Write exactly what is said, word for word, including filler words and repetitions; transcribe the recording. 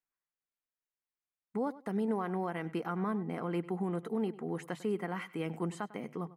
Vuotta minua nuorempi Amanne oli puhunut unipuusta siitä lähtien, kun sateet loppuivat.